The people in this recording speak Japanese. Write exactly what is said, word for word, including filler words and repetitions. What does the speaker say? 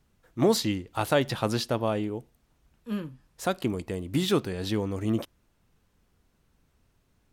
もし朝一外した場合を、うん、さっきも言ったように美女と野獣を乗りに来